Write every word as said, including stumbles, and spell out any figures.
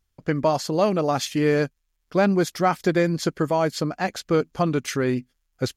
Up in Barcelona last year, Glenn was drafted in to provide some expert punditry as